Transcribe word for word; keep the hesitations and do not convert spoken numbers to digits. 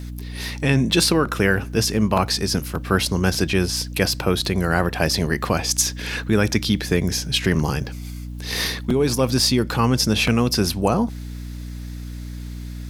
And just so we're clear, this inbox isn't for personal messages, guest posting, or advertising requests. We like to keep things streamlined. We always love to see your comments in the show notes as well.